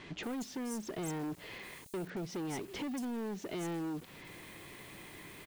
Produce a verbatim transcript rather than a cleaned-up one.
choices and increasing activities and